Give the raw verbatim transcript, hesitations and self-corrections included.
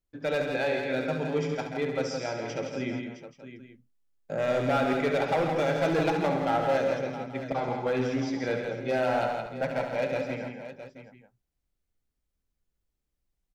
ثلاث دقايق كده تاخد وش تحمير بس، يعني مش هتطيب. آه بعد كده حاول تخلي اللحمة مكعبات عشان تديك طعم كويس جوسي كده، تديها النكهة بتاعتها فيها.